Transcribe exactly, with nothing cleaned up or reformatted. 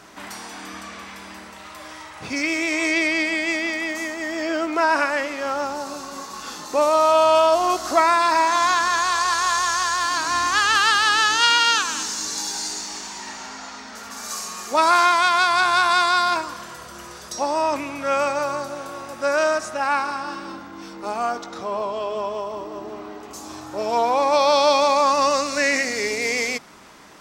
Hear my humble cry while on others thou art called.